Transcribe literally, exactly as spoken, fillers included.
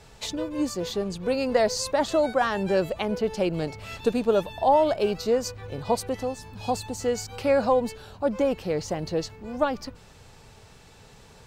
Professional musicians bringing their special brand of entertainment to people of all ages in hospitals, hospices, care homes or daycare centres right across